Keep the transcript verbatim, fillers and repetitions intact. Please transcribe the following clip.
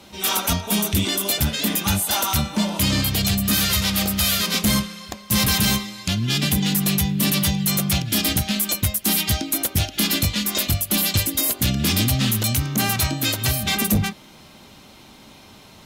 No habrá podido darle más amor.